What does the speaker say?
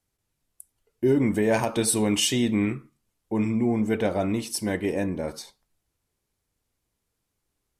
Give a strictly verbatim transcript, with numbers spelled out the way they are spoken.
Irgendwer hat es so entschieden, und nun wird daran nichts mehr geändert.